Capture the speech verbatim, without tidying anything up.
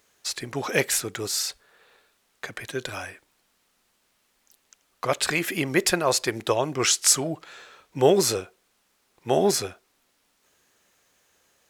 Aus dem Buch Exodus, Kapitel drei. Gott rief ihm mitten aus dem Dornbusch zu: Mose, Mose.